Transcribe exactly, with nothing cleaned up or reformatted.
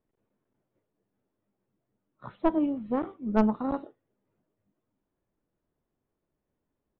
xtar Yuba d amɣar.